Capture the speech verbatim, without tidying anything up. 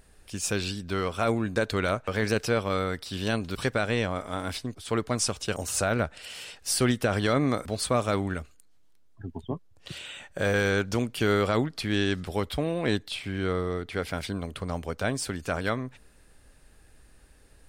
Il s'agit de Raoul Datola, réalisateur euh, qui vient de préparer un, un film sur le point de sortir en salle, Solitarium. Bonsoir Raoul. Bonsoir. Euh, donc euh, Raoul, tu es breton et tu, euh, tu as fait un film donc tourné en Bretagne, Solitarium.